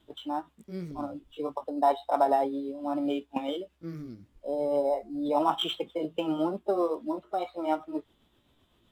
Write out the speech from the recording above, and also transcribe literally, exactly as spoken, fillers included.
né? Uhum. Eu tive a oportunidade de trabalhar aí um ano e meio com ele. Uhum. É, e é um artista que ele tem muito, muito conhecimento